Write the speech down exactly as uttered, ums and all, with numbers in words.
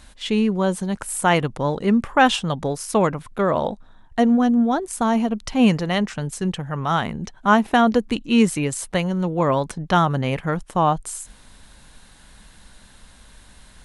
She was an excitable, impressionable sort of girl, and when once I had obtained an entrance into her mind, I found it the easiest thing in the world to dominate her thoughts.